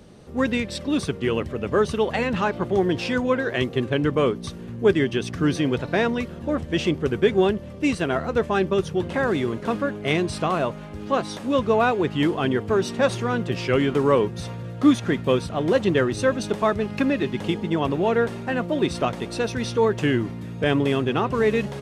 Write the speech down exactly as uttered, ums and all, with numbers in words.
We're the exclusive dealer for the versatile and high-performance shearwater and contender boats. Whether you're just cruising with a family or fishing for the big one, these and our other fine boats will carry you in comfort and style. Plus, we'll go out with you on your first test run to show you the ropes. Goose Creek boasts a legendary service department committed to keeping you on the water and a fully stocked accessory store too. Family owned and operated,